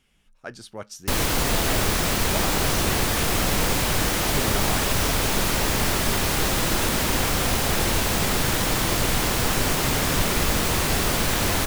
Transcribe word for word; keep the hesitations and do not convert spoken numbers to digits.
I just watched the...